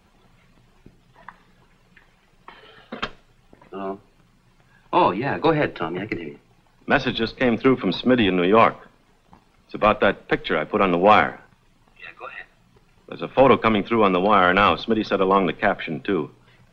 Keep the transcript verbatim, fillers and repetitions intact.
Hello? Oh, yeah, go ahead, Tommy. I can hear you. Message just came through from Smitty in New York. It's about that picture I put on the wire. Yeah, go ahead. There's a photo coming through on the wire now. Smitty said along the caption, too.